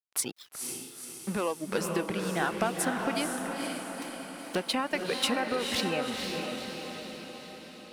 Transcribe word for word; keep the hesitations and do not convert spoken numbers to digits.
Bylo vůbec dobrý nápad sem chodit? Začátek večera byl příjemný.